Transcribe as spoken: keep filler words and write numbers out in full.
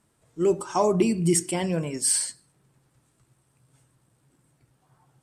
Look how deep this canyon is.